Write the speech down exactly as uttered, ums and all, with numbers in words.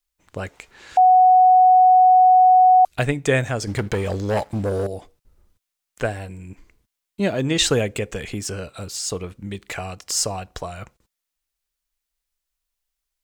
Like, I think Danhausen could be a lot more than, you know, initially I get that he's a, a sort of mid-card side player.